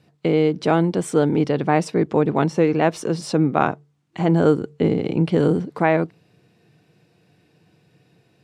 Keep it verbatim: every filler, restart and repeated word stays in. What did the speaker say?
øh, John, der sidder med et advisory board i et hundrede og tredive Labs, og som var, han havde øh, en kæde cryo